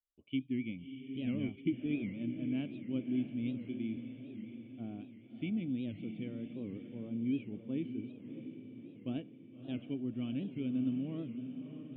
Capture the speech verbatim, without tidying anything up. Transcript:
Well, keep digging. Yeah, no, keep digging, and and that's what leads me into these uh, seemingly esoteric or, or unusual places, but that's what we're drawn into. And then the more